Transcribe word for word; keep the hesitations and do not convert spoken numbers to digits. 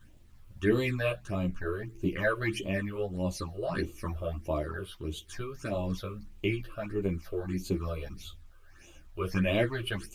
During that time period, the average annual loss of life from home fires was two thousand eight hundred forty civilians, with an average of